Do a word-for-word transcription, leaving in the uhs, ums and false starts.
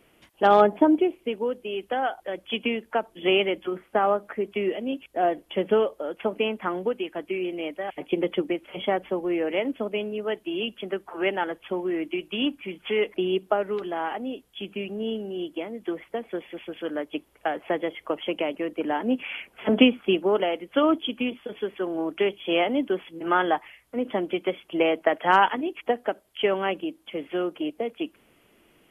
Now, some just go the Chidu Cup Red to Sour Kutu, any Chezo Sotin Tango de Kadu in it, Chinda to be Sasha Soguren, so then you were the Chinda Kuena Sogu, do the the Parula, any Chiduni again, Dosta, so sociologic Sajas Kopshagajo Dilani, some Sivo led so Chidu Sosomo, Dirche, and those Mimala, and it's some just let that, and it's the Kapchonga get Chezo get